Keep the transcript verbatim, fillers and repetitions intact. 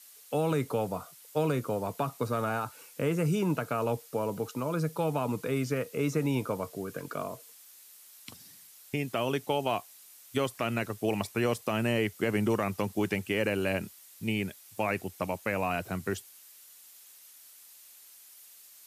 oli kova, oli kova, pakko sanoa. Ja ei se hintakaan loppujen lopuksi, no oli se kova, mutta ei se, ei se niin kova kuitenkaan ole. Hinta oli kova jostain näkökulmasta, jostain ei. Kevin Durant on kuitenkin edelleen niin vaikuttava pelaaja, että hän pystyy